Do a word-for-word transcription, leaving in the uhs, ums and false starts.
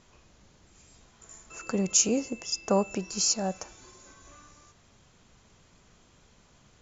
включи сто пятьдесят